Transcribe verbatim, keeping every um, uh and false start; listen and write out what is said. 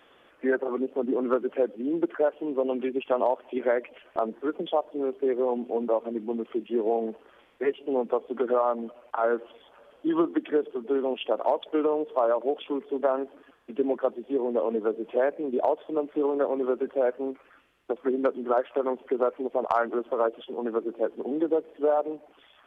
die jetzt aber nicht nur die Universität Wien betreffen, sondern die sich dann auch direkt ans Wissenschaftsministerium und auch an die Bundesregierung richten. Und dazu gehören als Überbegriff der Bildung statt Ausbildung, freier Hochschulzugang, die Demokratisierung der Universitäten, die Ausfinanzierung der Universitäten. Das Behindertengleichstellungsgesetz muss an allen österreichischen Universitäten umgesetzt werden.